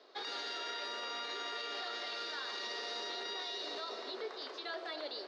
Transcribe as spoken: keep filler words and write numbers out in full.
審査委員の水木一郎さんより